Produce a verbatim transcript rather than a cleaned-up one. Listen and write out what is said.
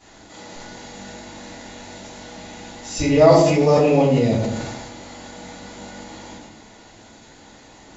сериал филармония.